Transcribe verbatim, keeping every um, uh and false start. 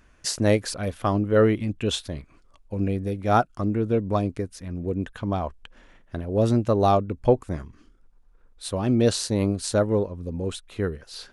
Snakes I found very interesting, only they got under their blankets and wouldn't come out, and I wasn't allowed to poke them. So I missed seeing several of the most curious.